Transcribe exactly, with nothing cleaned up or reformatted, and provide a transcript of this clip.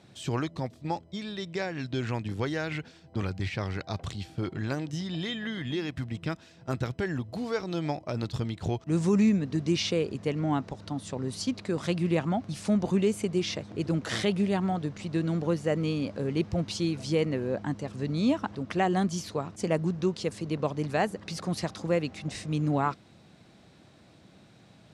Sur le campement illégal de gens du voyage, dont la décharge a pris feu lundi, l'élu Les Républicains interpelle le gouvernement à notre micro. Le volume de déchets est tellement important sur le site que régulièrement, ils font brûler ces déchets. Et donc régulièrement, depuis de nombreuses années, euh, les pompiers viennent euh, intervenir. Donc là, lundi soir, c'est la goutte d'eau qui a fait déborder le vase, puisqu'on s'est retrouvé avec une fumée noire.